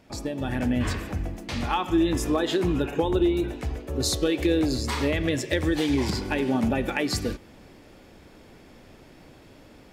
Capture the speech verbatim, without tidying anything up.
Then they had an answer for it. After the installation, the quality, the speakers, the ambience, everything is A one. They've aced it.